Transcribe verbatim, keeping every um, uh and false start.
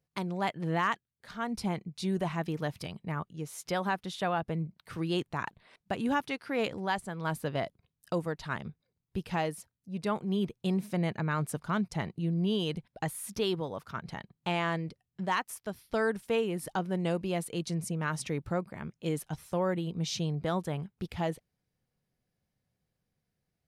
and let that content do the heavy lifting. Now, you still have to show up and create that, but you have to create less and less of it over time because you don't need infinite amounts of content. You need a stable of content. And that's the third phase of the No B S Agency Mastery Program is authority machine building, because